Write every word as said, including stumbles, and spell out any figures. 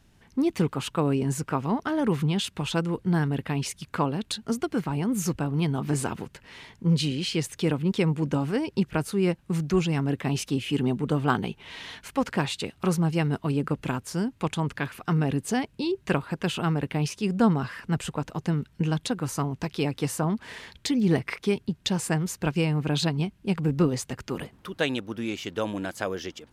Nie tylko szkołę językową, ale również poszedł na amerykański college, zdobywając zupełnie nowy zawód. Dziś jest kierownikiem budowy i pracuje w dużej amerykańskiej firmie budowlanej. W podcaście rozmawiamy o jego pracy, początkach w Ameryce i trochę też o amerykańskich domach. Na przykład o tym, dlaczego są takie, jakie są, czyli lekkie i czasem sprawiają wrażenie, jakby były z tektury. Tutaj nie buduje się domu na całe życie.